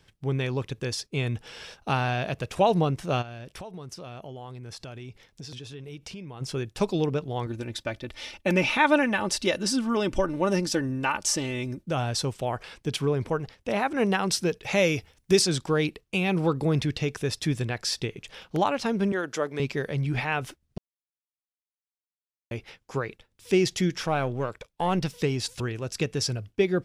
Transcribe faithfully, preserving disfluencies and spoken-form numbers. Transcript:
when they looked at this in uh, at the twelve month uh, twelve months uh, along in the study. This is just in eighteen months, so it took a little bit longer than expected. And they haven't announced yet. This is really important. One of the things they're not saying uh, so far that's really important. They haven't announced that, hey, this is great, and we're going to take this to the next stage. A lot of times when you're a drug maker and you have great, phase two trial worked, on to phase three. Let's get this in a bigger